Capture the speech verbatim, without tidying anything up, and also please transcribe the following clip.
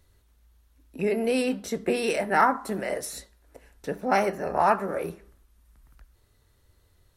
You need to be an optimist to play the lottery.